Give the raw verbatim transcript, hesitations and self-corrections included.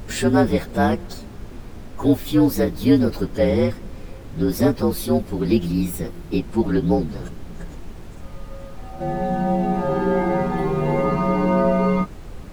Chemin vers Pâques, confions à Dieu notre Père nos intentions pour l'Église et pour le monde.